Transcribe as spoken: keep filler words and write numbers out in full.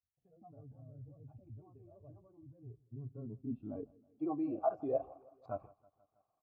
I can't do it. Like, I'm working with better. You know, in the future, like, it's gonna be, I can see that. Stop it.